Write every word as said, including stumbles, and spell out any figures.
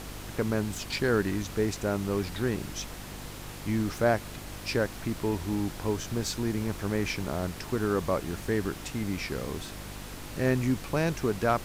recommends charities based on those dreams. You fact-check people who post misleading information on Twitter about your favorite T V shows, and you plan to adopt